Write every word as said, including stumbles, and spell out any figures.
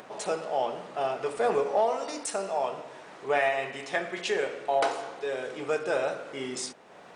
turn on, uh, the fan will only turn on when the temperature of the inverter is